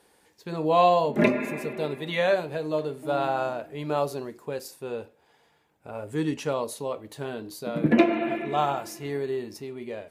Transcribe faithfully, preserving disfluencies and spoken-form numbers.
It's been a while since I've done a video. I've had a lot of uh, emails and requests for uh, Voodoo Child Slight Return. So at last, here it is. Here we go.